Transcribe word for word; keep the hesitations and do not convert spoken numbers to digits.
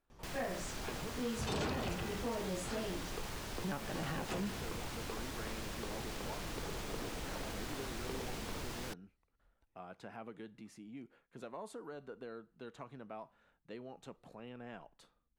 First, please return before this date. Not gonna happen. Uh, to have a good D C U, because I've also read that they're they're talking about they want to plan out